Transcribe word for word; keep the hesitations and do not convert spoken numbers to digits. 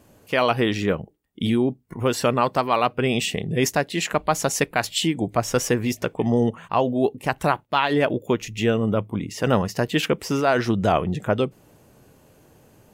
aquela região. E o profissional estava lá preenchendo. A estatística passa a ser castigo, passa a ser vista como um, algo que atrapalha o cotidiano da polícia. Não, a estatística precisa ajudar o indicador.